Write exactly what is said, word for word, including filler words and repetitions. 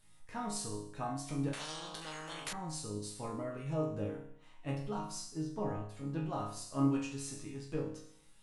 Council comes from the old Norman councils formerly held there, and Bluffs is borrowed from the bluffs on which the city is built.